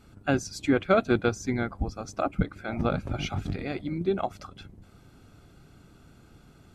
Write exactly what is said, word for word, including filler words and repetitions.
Als Stewart hörte, dass Singer großer Star-Trek-Fan sei, verschaffte er ihm den Auftritt.